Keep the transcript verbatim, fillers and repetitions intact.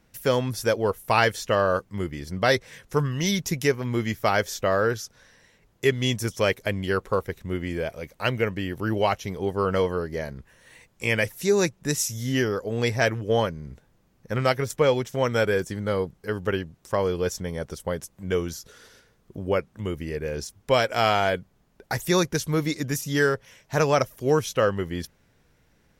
films that were five-star movies. And by for me to give a movie five stars, it means it's like a near-perfect movie that like I'm going to be rewatching over and over again. And I feel like this year only had one. And I'm not going to spoil which one that is, even though everybody probably listening at this point knows what movie it is. But uh, I feel like this movie this year had a lot of four-star movies.